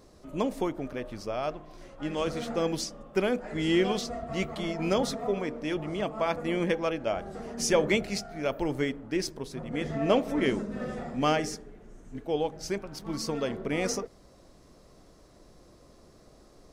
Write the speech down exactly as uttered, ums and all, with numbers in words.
Não foi concretizado e nós estamos tranquilos de que não se cometeu, de minha parte, nenhuma irregularidade. Se alguém quis tirar proveito desse procedimento, não fui eu, mas me coloco sempre à disposição da imprensa.